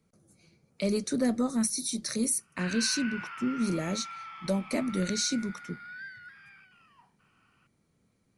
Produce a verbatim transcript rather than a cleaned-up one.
Elle est tout d'abord institutrice à Réchibouctou village dans Cap de Réchibouctou.